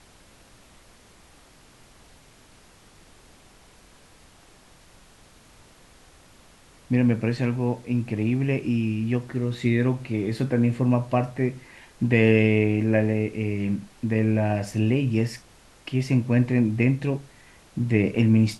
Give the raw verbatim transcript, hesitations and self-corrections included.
Mira, me parece algo increíble y yo considero que eso también forma parte de la le- eh, de las leyes que se encuentren dentro del ministerio